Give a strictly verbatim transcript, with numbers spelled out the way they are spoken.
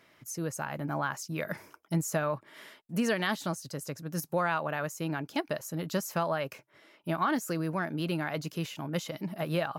suicide in the last year. And so these are national statistics, but this bore out what I was seeing on campus. And it just felt like, you know, honestly, we weren't meeting our educational mission at Yale.